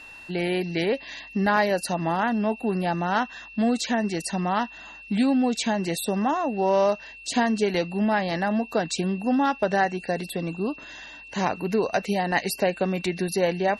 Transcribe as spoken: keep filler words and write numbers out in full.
Le le Naya Tama, Nokunyama, Mu Chanje Tama, Liu Mu Chanje Soma, Wo Chanjele Guma Yana Mukanchin Guma Padadi Karichonigu, Ta Gudu Atiana Istai Committee Duze Liap